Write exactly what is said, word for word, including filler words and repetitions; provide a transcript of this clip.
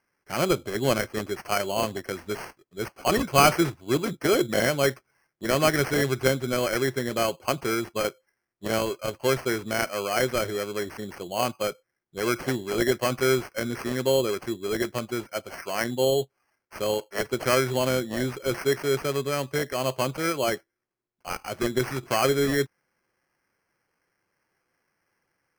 kind of the big one, I think, is Tai Long, because this this punting class is really good, man. Like, you know, I'm not going to say pretend to know everything about punters, but, you know, of course there's Matt Araiza, who everybody seems to want, but there were two really good punters in the Senior Bowl. There were two really good punters at the Shrine Bowl. So if the Chargers want to use a sixth or seventh round pick on a punter, like, I, I think this is probably the year.